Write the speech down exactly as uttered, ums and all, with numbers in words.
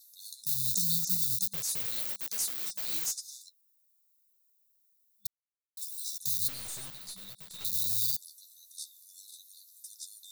Sobre la reputación del país.